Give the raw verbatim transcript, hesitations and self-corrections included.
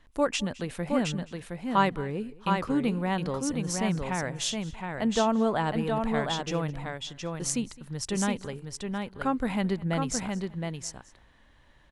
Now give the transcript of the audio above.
Fortunately for him, Fortunately for him Highbury, Highbury, including Randalls including in the same parish, same parish, and Donwell Abbey and in the parish adjoining, the, the seat of Mister Knightley, Mister Knightley, comprehended many comprehended many such.